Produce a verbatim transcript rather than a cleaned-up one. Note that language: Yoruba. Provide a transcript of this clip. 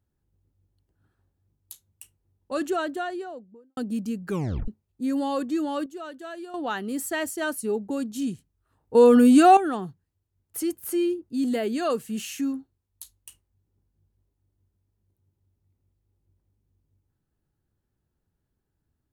Ojú ọjọ́ yóò gbóná gidi gan. Ìwọ̀n òdiwọ̀n ojú ọjọ́ yóò wà ní Celsius ogójì. Oòrùn yóò ràn títí ilẹ̀ yóò fi ṣú.